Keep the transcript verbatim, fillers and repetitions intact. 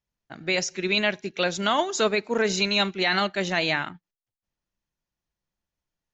Bé escrivint articles nous o bé corregint i ampliant el que ja hi ha.